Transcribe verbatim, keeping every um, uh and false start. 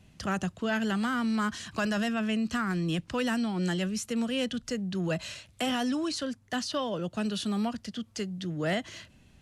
trovata a curare la mamma quando aveva vent'anni e poi la nonna, le ha viste morire tutte e due. Era lui sol- da solo quando sono morte tutte e due.